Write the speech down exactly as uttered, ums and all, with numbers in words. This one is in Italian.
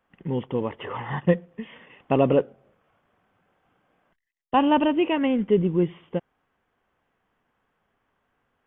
molto particolare. Parla, pra- parla praticamente di questa